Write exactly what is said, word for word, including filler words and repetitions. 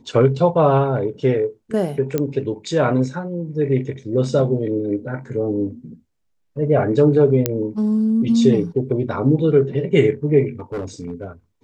절터가 이렇게 네. 좀 이렇게 높지 않은 산들이 이렇게 둘러싸고 있는 딱 그런 되게 안정적인 위치에 음, 있고 거기 나무들을 되게 예쁘게 갖고 놨습니다.